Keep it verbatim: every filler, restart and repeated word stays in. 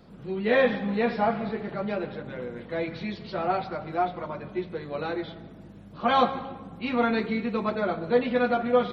Δουλειές, δουλειές άρχισε και καμιά δεν ξεπέρευε. Καϊξής, ψαράς, ταφιδάς, πραγματευτής, περιβολάρης. Χρεώθηκε. Ήβρανε και τον πατέρα μου. Δεν είχε να τα πληρώσει.